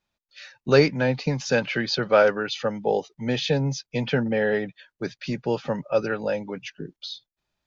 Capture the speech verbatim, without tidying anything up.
Late nineteenth century survivors from both missions intermarried with people from other language groups.